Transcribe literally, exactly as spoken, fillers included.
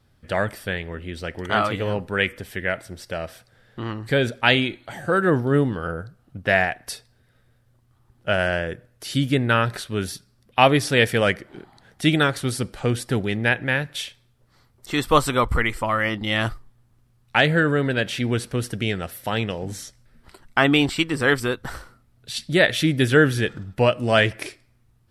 Dark thing where he was like, we're going to oh, take yeah. a little break to figure out some stuff. Because mm-hmm. I heard a rumor that uh, Tegan Nox was... Obviously, I feel like Tegan Nox was supposed to win that match. She was supposed to go pretty far in, yeah. I heard a rumor that she was supposed to be in the finals. I mean, she deserves it. Yeah, she deserves it, but like...